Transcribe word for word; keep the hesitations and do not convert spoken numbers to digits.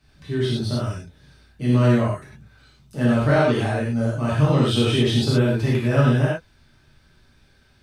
Pearson sign in my yard. And I proudly had it, and the, my homeowners association said I had to take it down, and that